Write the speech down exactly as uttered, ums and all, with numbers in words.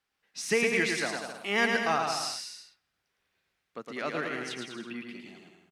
Save yourself and us. But the other answers, rebuking him.